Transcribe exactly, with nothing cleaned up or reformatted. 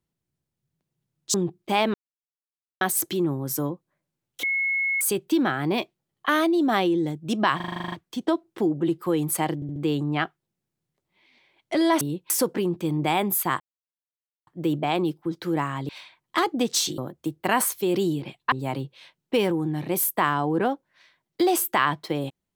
Un tema spinoso che da settimane anima il dibattito pubblico in Sardegna. La Soprintendenza dei Beni Culturali ha deciso di trasferire a Cagliari per un restauro le statue